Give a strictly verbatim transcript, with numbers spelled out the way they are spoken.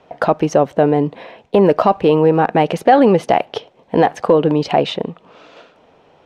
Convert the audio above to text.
copies of them, and in the copying we might make a spelling mistake, and that's called a mutation.